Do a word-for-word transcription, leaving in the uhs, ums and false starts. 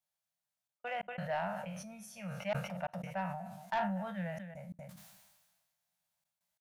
Colette Mozart est initiée au théâtre par ses parents, amoureux de la jeune.